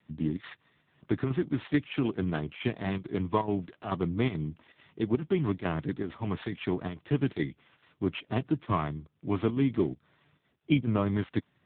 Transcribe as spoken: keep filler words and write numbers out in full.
Yes, because it was sexual in nature and involved other men, it would have been regarded as homosexual activity, which at the time was illegal, even though Mister